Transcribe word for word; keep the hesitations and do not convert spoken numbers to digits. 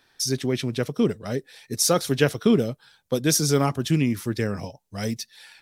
situation with Jeff Okudah, right? It sucks for Jeff Okudah, but this is an opportunity for Darren Hall, right?